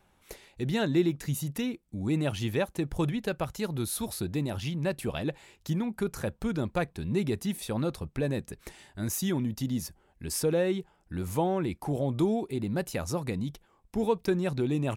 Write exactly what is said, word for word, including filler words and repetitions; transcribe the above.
Eh bien, l'électricité ou énergie verte est produite à partir de sources d'énergie naturelles qui n'ont que très peu d'impact négatif sur notre planète. Ainsi, on utilise le soleil, le vent, les courants d'eau et les matières organiques pour obtenir de l'énergie